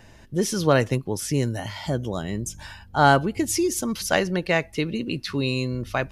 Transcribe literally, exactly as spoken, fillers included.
This is what I think we'll see in the headlines. Uh, we could see some seismic activity between five